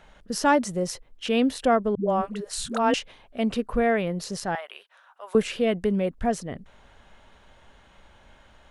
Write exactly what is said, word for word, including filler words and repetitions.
Besides this, James Starr belonged to the Scottish Antiquarian Society, of which he had been made president.